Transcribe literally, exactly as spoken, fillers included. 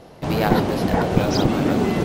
Biar habis ada berapa